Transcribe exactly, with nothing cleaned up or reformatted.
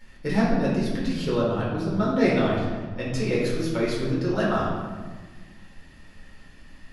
It happened that this particular night was a Monday night, and T X was faced with a dilemma.